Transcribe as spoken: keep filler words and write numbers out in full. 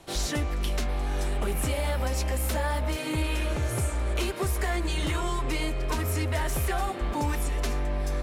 Шибки, ой, девочка, соберись, и пускай не любит, у тебя все будет.